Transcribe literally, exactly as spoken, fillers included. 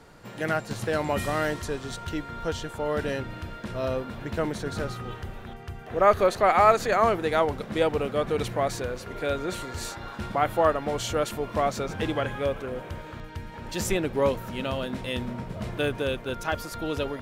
Gonna have to stay on my grind to just keep pushing forward and uh, becoming successful. Without Coach Clark, honestly, I don't even think I would be able to go through this process because this was by far the most stressful process anybody could go through. Just seeing the growth, you know, and, and the, the, the types of schools that we're